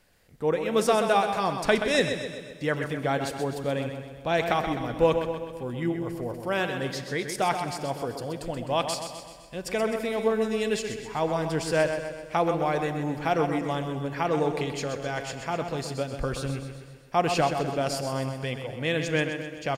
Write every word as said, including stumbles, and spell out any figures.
Go to Amazon dot com, type in The Everything Guide to Sports Betting, buy a copy of my book for you or for a friend. It makes great stocking stuffer. It's only twenty bucks, and it's got everything I've learned in the industry. How lines are set, how and why they move, how to read line movement, how to locate sharp action, how to place a bet in person, how to shop for the best line, bankroll management, chapter